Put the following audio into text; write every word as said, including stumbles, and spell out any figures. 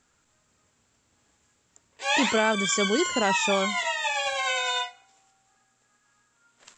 И правда, все будет хорошо.